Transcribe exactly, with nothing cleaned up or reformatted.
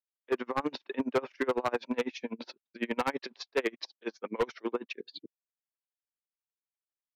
advanced industrialized nations, the United States is the most religious.